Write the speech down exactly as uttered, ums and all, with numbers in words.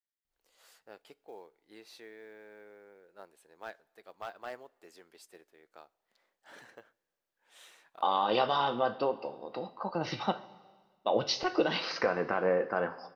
結構優秀なんですね。前、てか前、前もって準備してるというか。ああ、いや、まあ、まあ、ど、ど、どうかわかんない。まあ、まあ、落ちたくないですからね、誰、誰も。